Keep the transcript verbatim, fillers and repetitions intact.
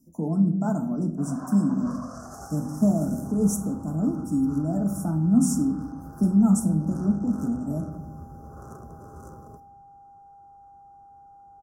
con parole positive, perché queste parole killer fanno sì che il nostro interlocutore